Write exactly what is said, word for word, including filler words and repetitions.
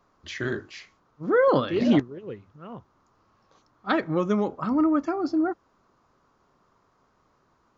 church. Really? Did yeah. he really? Oh. I well then well, I wonder what that was in reference.